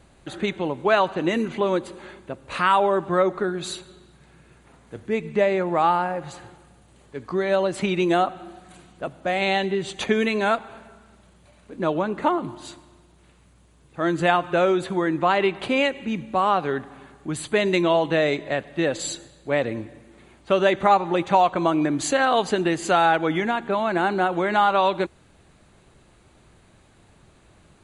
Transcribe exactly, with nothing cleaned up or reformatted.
people of wealth and influence, the power brokers. The big day arrives. The grill is heating up. The band is tuning up. But no one comes. Turns out those who were invited can't be bothered with spending all day at this wedding. So they probably talk among themselves and decide, well, you're not going, I'm not, we're not all going.